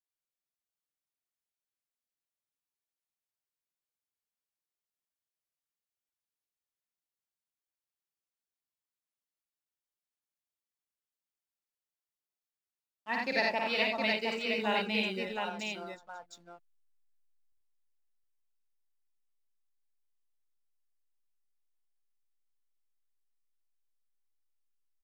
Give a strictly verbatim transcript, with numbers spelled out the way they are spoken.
Anche per capire come gestirla al meglio, immagino. immagino.